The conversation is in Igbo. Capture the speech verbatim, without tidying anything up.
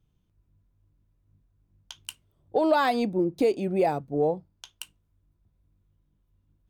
Ụlọ anyị bụ nke iri abụọ.